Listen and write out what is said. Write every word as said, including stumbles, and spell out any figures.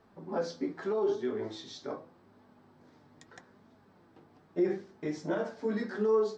must be closed during systole. If it's not fully closed,